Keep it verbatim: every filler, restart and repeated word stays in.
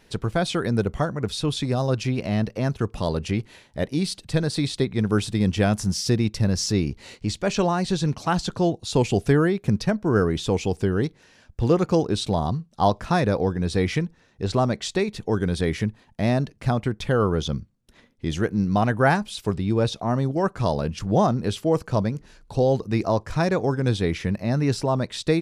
is a professor in the Department of Sociology and Anthropology at East Tennessee State University in Johnson City, Tennessee. He specializes in classical social theory, contemporary social theory, political Islam, Al-Qaeda organization, Islamic State organization, and counterterrorism. He's written monographs for the U S Army War College. One is forthcoming called The Al-Qaeda Organization and the Islamic State